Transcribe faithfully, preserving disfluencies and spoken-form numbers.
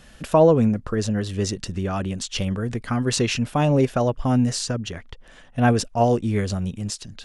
Following the prisoner's visit to the audience chamber, the conversation finally fell upon this subject, and I was all ears on the instant.